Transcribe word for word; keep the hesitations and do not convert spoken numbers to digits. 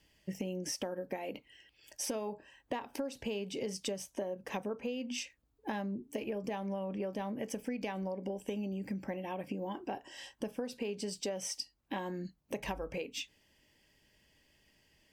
Things starter guide. So that first page is just the cover page um, that you'll download. You'll down. It's a free downloadable thing, and you can print it out if you want. But the first page is just um, the cover page.